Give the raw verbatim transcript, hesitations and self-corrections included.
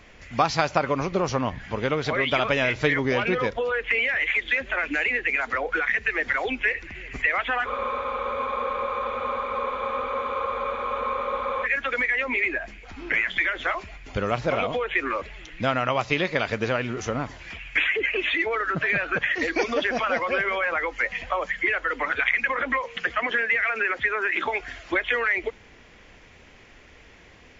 ¿Vas a estar con nosotros o no? Porque es lo que se Oye, pregunta yo, la peña del Facebook y del Twitter. No lo puedo decir ya, es que estoy hasta las narices de que la, la gente me pregunte, ¿te vas a la... secreto que me cayó en mi vida? Pero ya estoy cansado. ¿Pero lo has cerrado? No puedo decirlo. No, no, no vaciles, que la gente se va a ilusionar. Sí, bueno, no te creas, el mundo se para cuando yo me voy a la COPE. Vamos, mira, pero por, la gente, por ejemplo, estamos en el día grande de las fiestas de Gijón, voy a hacer una encuesta.